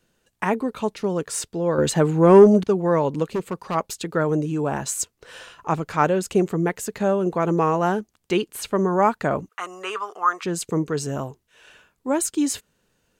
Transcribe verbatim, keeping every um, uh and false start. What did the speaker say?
Agricultural explorers have roamed the world looking for crops to grow in the U S. Avocados came from Mexico and Guatemala, dates from Morocco, and navel oranges from Brazil. Ruskey's